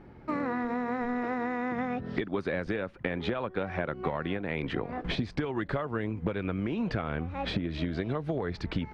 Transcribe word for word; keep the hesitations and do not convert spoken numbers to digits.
It was as if Angelica had a guardian angel. She's still recovering, but in the meantime, she is using her voice to keep